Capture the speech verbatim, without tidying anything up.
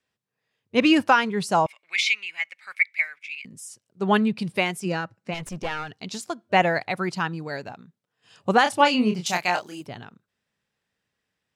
Maybe you find yourself wishing you had the perfect pair of jeans, the one you can fancy up, fancy down, and just look better every time you wear them. Well, that's why you need to check out Lee Denim.